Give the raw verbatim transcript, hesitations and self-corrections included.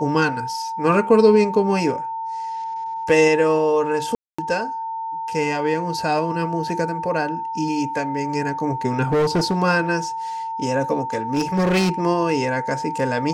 humanas. No recuerdo bien cómo iba, pero resulta que habían usado una música temporal y también era como que unas voces humanas y era como que el mismo ritmo y era casi que la misma